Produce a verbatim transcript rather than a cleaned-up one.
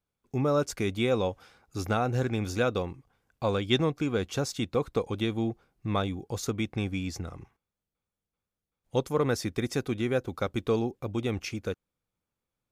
Umelecké dielo s nádherným vzhľadom, ale jednotlivé časti tohto odevu majú osobitný význam. Otvorme si tridsiatu deviatu kapitolu a budem čítať.